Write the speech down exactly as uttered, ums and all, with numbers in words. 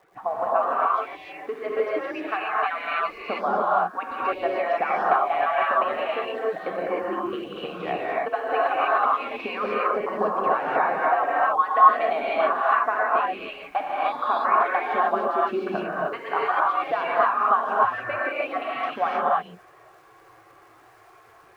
home with us. Specifically, kind of used to love when you did them yourself. And as a management is a complete game changer. The best thing I'm going to do is to quick drive drive about one minute in, practicing and covering like up to one to two codes. This is that flash flash fixing twenty.